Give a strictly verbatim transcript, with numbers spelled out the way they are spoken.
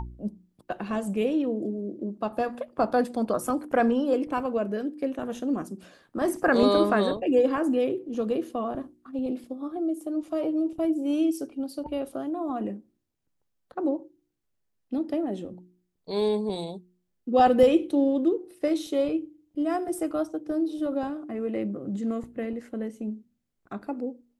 rasguei o, o papel, o papel de pontuação, que pra mim ele tava guardando porque ele tava achando o máximo. Mas pra mim tanto faz. Eu Uhum. peguei, rasguei, joguei fora. Aí ele falou, ai, mas você não faz, não faz isso, que não sei o quê. Eu falei, não, olha, acabou. Não tem mais jogo. Uhum. Guardei tudo, fechei. Ele, ah, mas você gosta tanto de jogar. Aí eu olhei de novo pra ele e falei assim, acabou.